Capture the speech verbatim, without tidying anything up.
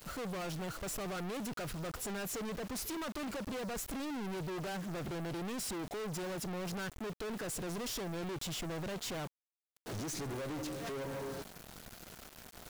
важных. По словам медиков, вакцинация недопустима только при обострении недуга. Во время ремиссии укол делать можно, но только с разрешения лечащего врача. Если говорить о